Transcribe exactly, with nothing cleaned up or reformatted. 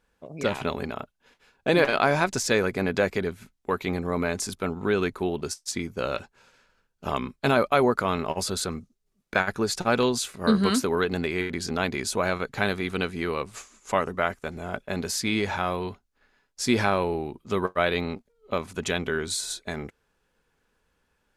Oh, yeah. Definitely not. And no. I have to say, like, in a decade of working in romance, it's been really cool to see the, um, and I, I work on also some backlist titles for mm-hmm. books that were written in the eighties and nineties. So I have a kind of even a view of farther back than that. And to see how, see how the writing of the genders and